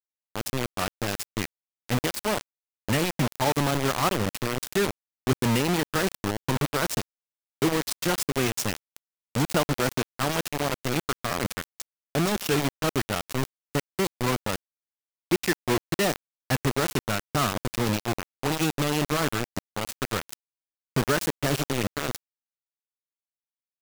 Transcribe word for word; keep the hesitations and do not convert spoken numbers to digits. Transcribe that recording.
listening to podcasts too. And guess what? Now you can call them on your auto insurance too, with the Name Your Price tool from Progressive. It works just the way it sounds. You tell Progressive how much you want to pay for car insurance, and they'll show you coverage options that fit your budget. Get your quote today at Progressive dot com to join the over twenty-eight million drivers who trust Progressive. Progressive Casualty Insurance